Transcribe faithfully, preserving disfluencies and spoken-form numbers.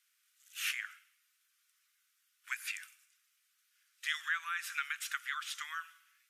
here, with you. Do you realize in the midst of your storm,